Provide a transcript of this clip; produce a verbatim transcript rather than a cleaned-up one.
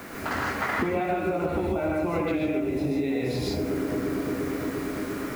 We have done a full band storage unit. This is